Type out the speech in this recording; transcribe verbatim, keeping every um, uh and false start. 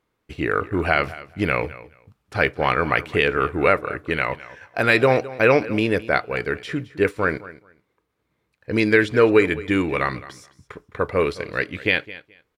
here who have, you know, type one, or my kid or whoever, you know. And I don't I don't mean it that way. They're two different. I mean, there's no way to do what I'm pr- proposing, right? You can't